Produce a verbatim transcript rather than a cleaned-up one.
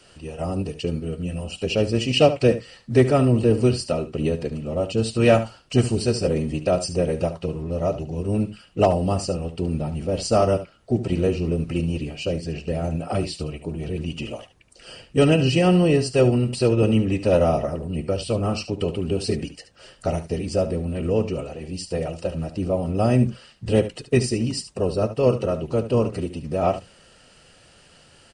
Era în decembrie o mie nouă sute șaizeci și șapte decanul de vârstă al prietenilor acestuia, ce fuseseră invitați de redactorul Radu Gorun la o masă rotundă aniversară cu prilejul împlinirii a șaizeci de ani a istoricului religiilor. Ionel Gianu este un pseudonim literar al unui personaj cu totul deosebit, caracterizat de un elogiu al revistei Alternativa Online, drept eseist, prozator, traducător, critic de art.